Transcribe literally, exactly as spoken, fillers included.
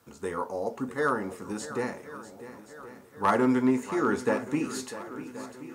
They are all preparing for this day. Right underneath here is that beast.